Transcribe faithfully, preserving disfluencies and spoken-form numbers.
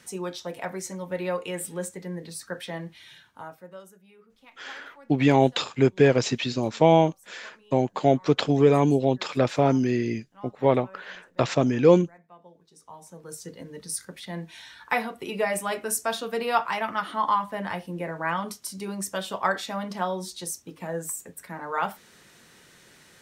which like every single video is listed in the description. Uh, for those of you who can't Ou bien entre le père et ses petits-enfants. Donc, on peut trouver l'amour entre la femme et, donc voilà, la femme et l'homme. Also listed in the description. I hope that you guys like this special video. I don't know how often I can get around to doing special art show and tells just because it's kind of rough.